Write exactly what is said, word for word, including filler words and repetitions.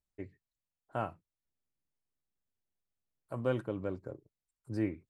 ठीक। हाँ, बिल्कुल बिल्कुल। जी।